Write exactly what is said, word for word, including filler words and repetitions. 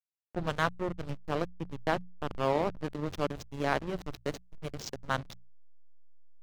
És recomanable organitzar l'activitat a raó de dues hores diàries les tres primeres setmanes.